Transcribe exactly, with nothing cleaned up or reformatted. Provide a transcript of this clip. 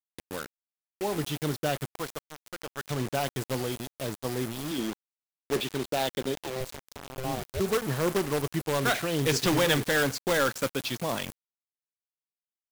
work. Or when she comes back, of course, the whole trick of her coming back as the lady, as the Lady Eve, when she comes back and they, uh, Hubert and Herbert and all the people on the right. train. It's to win him fair and square, except that she's lying.